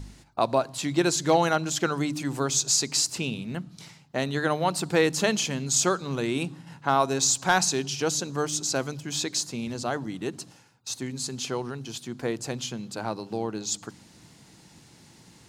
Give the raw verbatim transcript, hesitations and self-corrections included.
Uh, but to get us going, I'm just going to read through verse sixteen. And you're going to want to pay attention, certainly, how this passage, just in verse seven through sixteen, as I read it, students and children, just do pay attention to how the Lord is